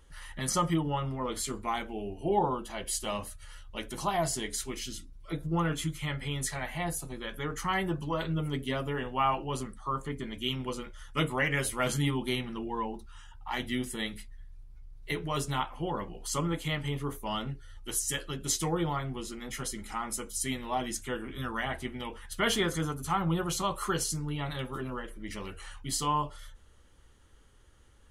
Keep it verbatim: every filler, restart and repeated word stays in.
And some people want more like survival horror type stuff, like the classics, which is like one or two campaigns kind of had stuff like that. They were trying to blend them together, and while it wasn't perfect and the game wasn't the greatest Resident Evil game in the world, I do think it was not horrible. Some of the campaigns were fun. The set, like the storyline was an interesting concept, seeing a lot of these characters interact, even though, especially because at the time we never saw Chris and Leon ever interact with each other. We saw